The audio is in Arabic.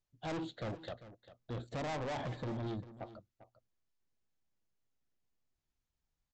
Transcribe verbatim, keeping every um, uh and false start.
ألف كوكب بافتراض واحد في المية فقط.